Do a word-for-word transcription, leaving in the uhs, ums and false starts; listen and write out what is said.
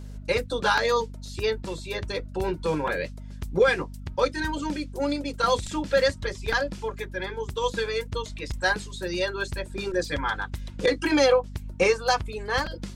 en tu dial ciento siete punto nueve. Bueno, hoy tenemos un, un invitado súper especial porque tenemos dos eventos que están sucediendo este fin de semana. El primero es la final